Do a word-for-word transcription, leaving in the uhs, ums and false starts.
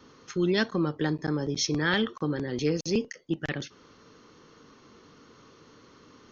Fulla com a planta medicinal, com analgèsic i per als